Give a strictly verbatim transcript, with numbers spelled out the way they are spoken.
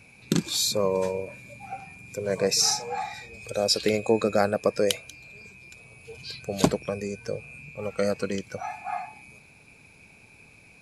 So ito na guys, para sa tingin ko gagana pa to eh. Pumutok lang dito. Ano kaya to dito?